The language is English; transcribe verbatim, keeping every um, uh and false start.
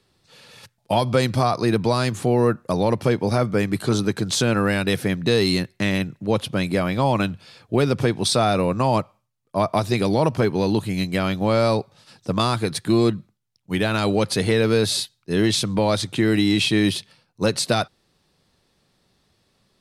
I've been partly to blame for it. A lot of people have been because of the concern around F M D and, and what's been going on. And whether people say it or not, I, I think a lot of people are looking and going, well, the market's good. We don't know what's ahead of us. There is some biosecurity issues. Let's start.